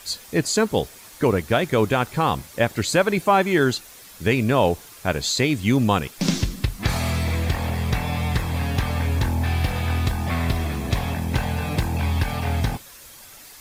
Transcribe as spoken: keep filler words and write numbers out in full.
It's simple. Go to geico dot com. After seventy-five years, they know how to save you money.